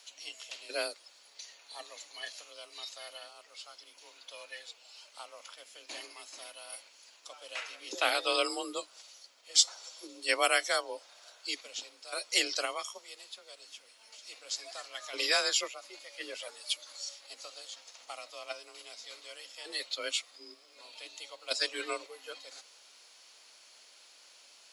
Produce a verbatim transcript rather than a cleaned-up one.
en general, a los maestros de Almazara, a los agricultores, a los jefes de Almazara, cooperativistas, a todo el mundo, es llevar a cabo y presentar el trabajo bien hecho que han hecho ellos y presentar la calidad de esos aceites que ellos han hecho. Entonces, para toda la denominación de origen, esto es un auténtico placer y un orgullo tener.